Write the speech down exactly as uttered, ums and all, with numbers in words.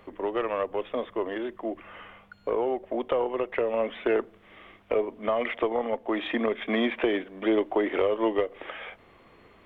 programa na bosanskom jeziku. Ovog puta obraćam vam se naročito vama koji sinoć niste iz bilo kojih razloga